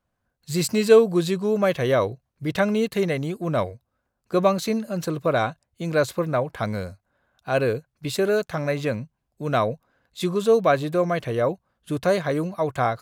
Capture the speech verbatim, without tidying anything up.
जिस्निजौ गुजिगु मायथाइयाव बिथांनि थैनायनि उनाव, गोबांसिन ओनसोलफोरा इंराजफोरनाव थाङो आरो बिसोरो थांनायजों उनाव जिगुजौ बाजिद' मायथाइयाव जुथाइ हायुं आवथा